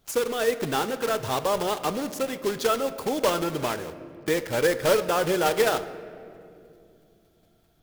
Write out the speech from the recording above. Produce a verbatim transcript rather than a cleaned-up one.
અમૃતસરમાં એક નાનકડા ધાબામાં અમૃતસરી કુલચાનો ખૂબ આનંદ માણ્યો. તે ખરેખર દાઢે લાગ્યા.